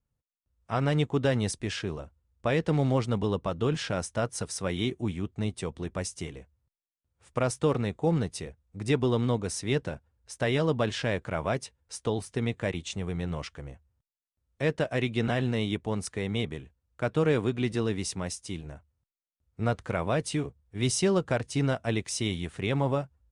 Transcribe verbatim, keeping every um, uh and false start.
Она никуда не спешила, поэтому можно было подольше остаться в своей уютной теплой постели. В просторной комнате, где было много света, стояла большая кровать с толстыми коричневыми ножками. Это оригинальная японская мебель, которая выглядела весьма стильно. Над кроватью висела картина Алексея Ефремова